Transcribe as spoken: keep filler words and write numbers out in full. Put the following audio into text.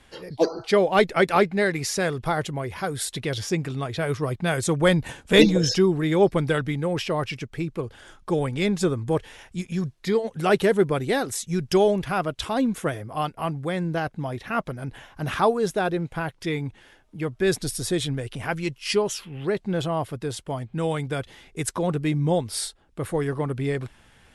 Joe, I'd, I'd, I'd nearly sell part of my house to get a single night out right now. So when venues yes. do reopen, there'll be no shortage of people going into them. But you, you don't, like everybody else, you don't have a time frame on, on when that might happen. And, and how is that impacting your business decision making? Have you just written it off at this point, knowing that it's going to be months before you're going to be able